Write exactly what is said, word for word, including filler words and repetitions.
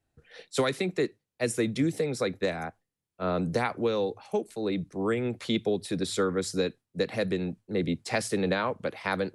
So I think that as they do things like that, um, that will hopefully bring people to the service that that have been maybe testing it out but haven't